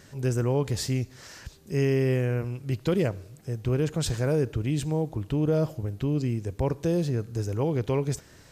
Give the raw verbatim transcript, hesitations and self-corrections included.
Desde luego que sí. Eh, Victoria, eh, tú eres consejera de Turismo, Cultura, Juventud y Deportes, y desde luego que todo lo que